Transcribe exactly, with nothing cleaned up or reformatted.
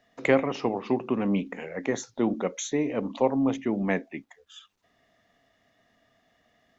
L'esquerra sobresurt una mica; aquesta té un capcer amb formes geomètriques.